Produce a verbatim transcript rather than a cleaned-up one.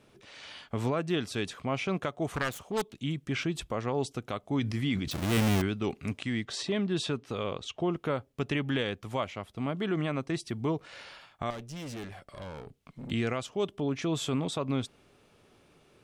владельцы этих машин, каков расход, и пишите, пожалуйста, какой двигатель. Я имею в виду кью икс семьдесят, сколько потребляет ваш автомобиль. У меня на тесте был дизель, и расход получился, ну, с одной стороны,